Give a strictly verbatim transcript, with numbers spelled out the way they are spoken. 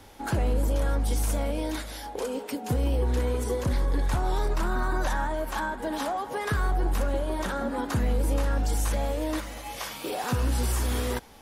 Crazy, I'm just saying, we could be amazing. And all my life I've been hoping, I've been praying. I'm not crazy, I'm just saying, yeah, I'm just saying.